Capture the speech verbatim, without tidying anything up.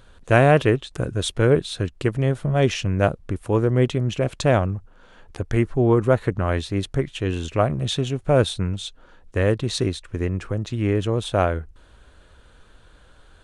They added that the spirits had given information that before the mediums left town, the people would recognize these pictures as likenesses of persons there deceased within twenty years or so.